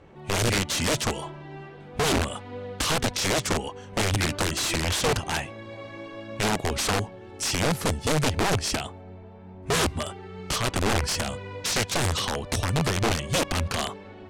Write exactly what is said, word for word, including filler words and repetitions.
源于执着，那么他的执着源于对学生的爱。如果说勤奋因为梦想，那么他的梦想是站好团为卵一般高。